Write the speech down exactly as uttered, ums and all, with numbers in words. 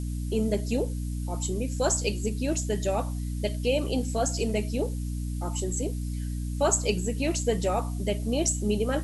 in the queue. Option B, first executes the job that came in first in the queue. Option C, first executes the job that needs minimal